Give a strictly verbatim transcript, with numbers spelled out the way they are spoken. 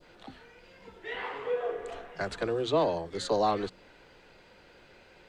That's going to resolve. This will allow him to